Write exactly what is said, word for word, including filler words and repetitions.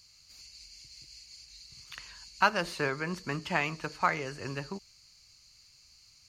Other servants maintained the fires in the house.